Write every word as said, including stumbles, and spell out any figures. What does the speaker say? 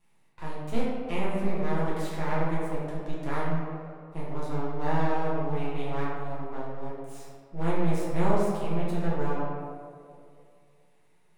I did everywhere on extravagance that could be done, and was a long way behind the other ones when Miss Mills came into the room.